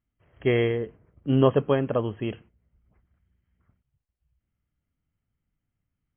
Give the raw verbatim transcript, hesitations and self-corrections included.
que no se pueden traducir.